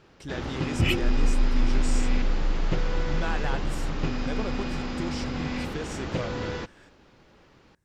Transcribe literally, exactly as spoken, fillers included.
clavieriste, pianiste, qui est juste malade. N'importe quoi qui touche ou qui fait, c'est comme...